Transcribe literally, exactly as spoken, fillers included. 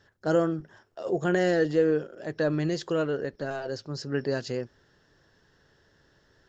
কারণ ওখানে যে একটা ম্যানেজ করার একটা রেসপন্সিবিলিটি আছে।